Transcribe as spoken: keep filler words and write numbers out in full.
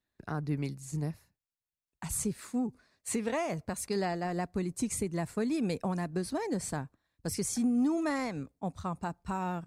en deux mille dix-neuf. Ah, c'est fou. C'est vrai, parce que la, la, la politique, c'est de la folie, mais on a besoin de ça. Parce que si nous-mêmes, on ne prend pas part